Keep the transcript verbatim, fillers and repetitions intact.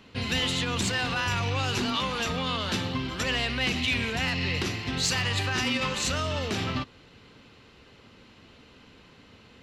Convince yourself I was the only one. Really make you happy, satisfy your soul.